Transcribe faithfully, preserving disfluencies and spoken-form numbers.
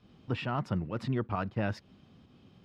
The shots on What's in Your Podcast